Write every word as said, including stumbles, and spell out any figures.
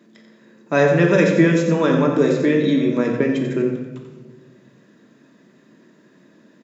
I have never experienced snow and want to experience it with my grandchildren